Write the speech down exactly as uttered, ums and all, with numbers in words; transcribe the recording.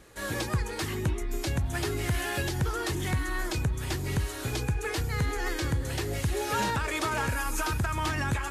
Arriba la raza, estamos en la